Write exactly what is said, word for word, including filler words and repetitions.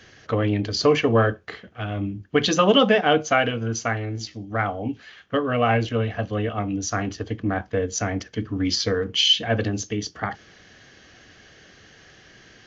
going into social work, um, which is a little bit outside of the science realm, but relies really heavily on the scientific method, scientific research, evidence-based practice.